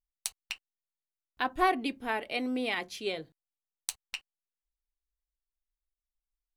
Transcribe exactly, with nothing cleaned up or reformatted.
Apar dipar en mia achiel.